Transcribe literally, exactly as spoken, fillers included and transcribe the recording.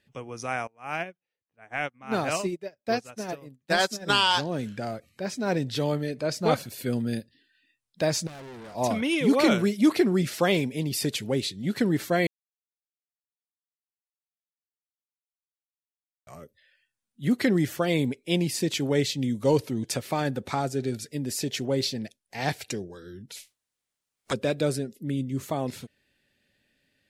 But was I alive? Did I have my no, health? No, see, that, that's, not, still... that's, that's not not enjoying, dog. That's not enjoyment. That's not what? fulfillment. That's not it at all. To me, it you was. Can re, you can reframe any situation. You can reframe. Dog. You can reframe any situation you go through to find the positives in the situation afterwards. But that doesn't mean you found